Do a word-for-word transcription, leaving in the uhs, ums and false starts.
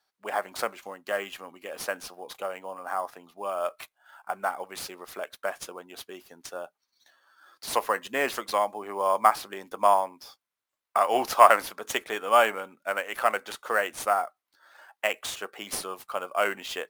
we're having so much more engagement. We get a sense of what's going on and how things work, and that obviously reflects better when you're speaking to software engineers, for example, who are massively in demand at all times, but particularly at the moment, and it, it kind of just creates that extra piece of kind of ownership